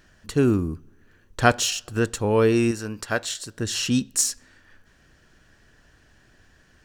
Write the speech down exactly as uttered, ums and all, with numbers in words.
Two, touched the toys and touched the sheets.